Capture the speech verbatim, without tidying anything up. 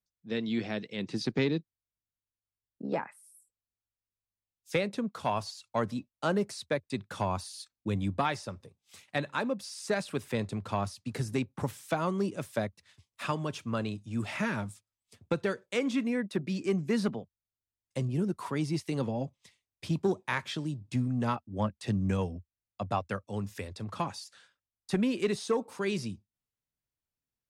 than you had anticipated? Yes. Phantom costs are the unexpected costs when you buy something. And I'm obsessed with phantom costs because they profoundly affect how much money you have, but they're engineered to be invisible. And you know the craziest thing of all? People actually do not want to know about their own phantom costs. To me, it is so crazy